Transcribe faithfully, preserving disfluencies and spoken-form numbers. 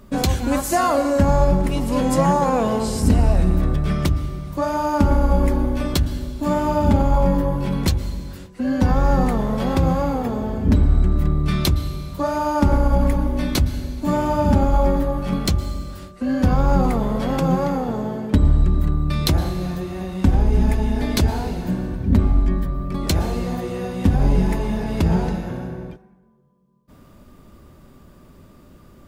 Without love, whoa, whoa, no, whoa, whoa, no.